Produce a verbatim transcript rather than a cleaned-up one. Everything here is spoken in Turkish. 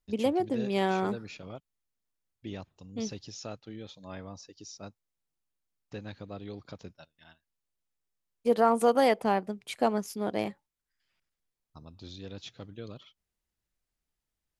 E çünkü bir Bilemedim de ya. şöyle bir şey var. Bir yattın mı Hı. sekiz saat uyuyorsun. Hayvan sekiz saat de ne kadar yol kat eder yani. Bir ranzada yatardım. Çıkamazsın oraya. Ama düz yere çıkabiliyorlar.